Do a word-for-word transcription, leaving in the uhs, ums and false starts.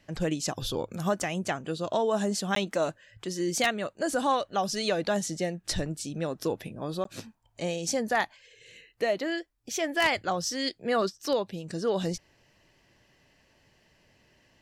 推理小说，然后讲一讲就说哦我很喜欢一个就是现在没有，那时候老师有一段时间成绩没有作品，我就说诶现在对就是现在老师没有作品，可是我很